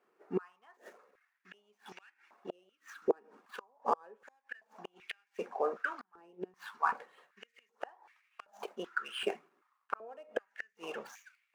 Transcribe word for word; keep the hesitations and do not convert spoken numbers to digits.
minus b is one, a is one. So alpha plus beta is equal to minus one. This is the first equation. Product of the zeros.